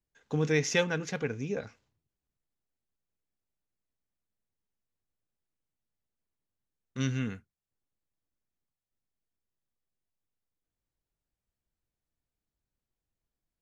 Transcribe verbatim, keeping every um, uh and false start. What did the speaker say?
Como te decía, una lucha perdida. Ujú.